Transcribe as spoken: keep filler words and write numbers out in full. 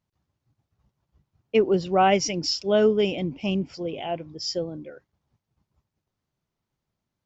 It was rising slowly and painfully out of the cylinder.